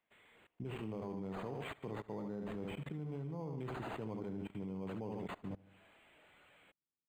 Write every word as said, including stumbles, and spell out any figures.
Международное сообщество располагает значительными, но вместе с тем ограниченными возможностями.